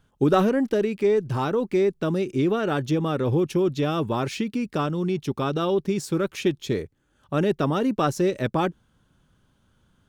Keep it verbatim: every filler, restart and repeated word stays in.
ઉદાહરણ તરીકે, ધારો કે તમે એવા રાજ્યમાં રહો છો જ્યાં વાર્ષિકી કાનૂની ચુકાદાઓથી સુરક્ષિત છે અને તમારી પાસે એપાર્ટ